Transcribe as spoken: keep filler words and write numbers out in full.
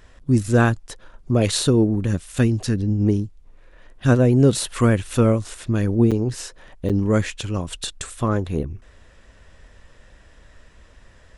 With that, my soul would have fainted in me, had I not spread forth my wings and rushed aloft to find him.